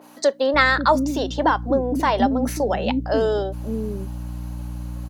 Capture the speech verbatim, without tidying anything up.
จุดนี้นะเอาสีที่แบบมึงใส่แล้วมึงสวยอ่ะเออ